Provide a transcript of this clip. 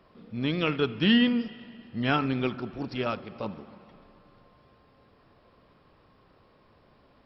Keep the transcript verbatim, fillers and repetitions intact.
നിങ്ങളുടെ ദീൻ ഞാൻ നിങ്ങൾക്ക് പൂർത്തിയാക്കി തന്നു.